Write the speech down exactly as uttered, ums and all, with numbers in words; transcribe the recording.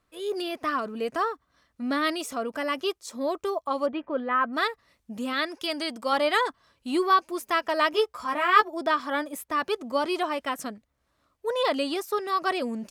यी नेताहरूले त मानिसहरूका लागि छोटो अवधिको लाभमा ध्यान केन्द्रित गरेर युवा पुस्ताका लागि खराब उदाहरण स्थापित गरिरहेका छन्। उनीहरूले यसो नगरे हुन्थ्यो।